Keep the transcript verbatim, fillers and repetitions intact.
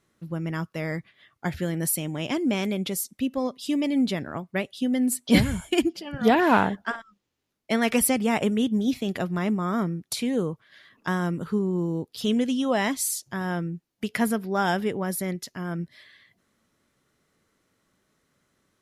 women out there are feeling the same way, and men, and just people, human in general, right? Humans yeah. in general. Yeah. Um, and like I said, yeah, it made me think of my mom too, um, who came to the U S um, because of love. It wasn't, um,